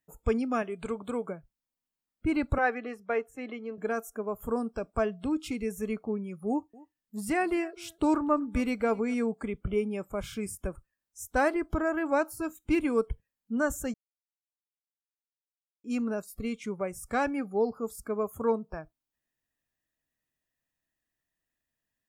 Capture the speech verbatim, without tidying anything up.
понимали друг друга. Переправились бойцы Ленинградского фронта по льду через реку Неву, взяли штурмом береговые укрепления фашистов, стали прорываться вперед на соединение им навстречу войсками Волховского фронта.